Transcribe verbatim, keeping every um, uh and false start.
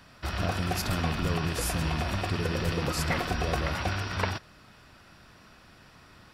I think it's time to blow this scene. Get everybody to step together.